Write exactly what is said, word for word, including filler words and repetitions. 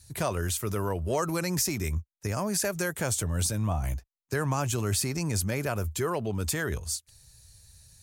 Colors for their award-winning seating, they always have their customers in mind. Their modular seating is made out of durable materials